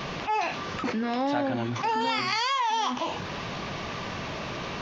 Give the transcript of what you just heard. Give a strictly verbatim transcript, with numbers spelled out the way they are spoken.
No. Sácala. No.